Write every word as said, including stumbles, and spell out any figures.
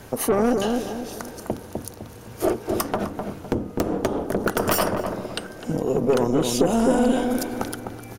front, a little bit on this side.